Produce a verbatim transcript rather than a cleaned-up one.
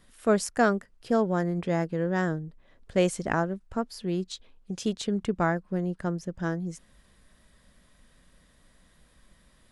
For skunk, kill one and drag it around. Place it out of pup's reach and teach him to bark when he comes upon his